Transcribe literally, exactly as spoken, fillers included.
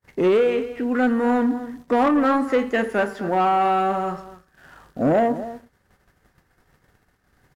Et tout le monde commençait à s'asseoir. On